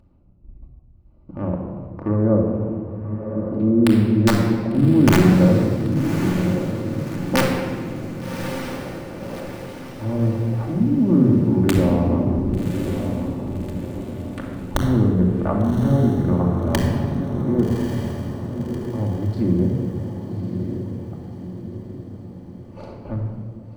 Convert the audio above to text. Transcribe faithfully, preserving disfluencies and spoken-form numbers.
아, 그러면 이 이게 건물일까요? 어? 아, 건물 우리가 건물 남편이 들어간다. 이게 아, 뭐지 이게?